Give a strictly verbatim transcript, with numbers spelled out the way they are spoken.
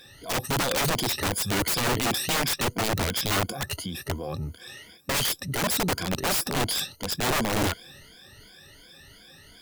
Auch wieder öffentlichkeitswirksam in vielen Städten in Deutschland aktiv geworden. Nicht ganz so bekannt ist, und deswegen wollen